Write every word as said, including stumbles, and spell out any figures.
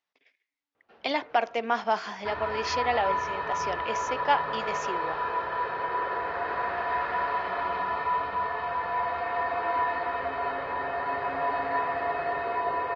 En las partes más bajas de la cordillera la vegetación es seca y decidua.